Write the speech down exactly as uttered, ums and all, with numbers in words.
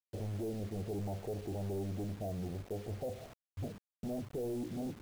Ringioni, se ne sono accorti quando avevo dodici anni, purtroppo non sei, non,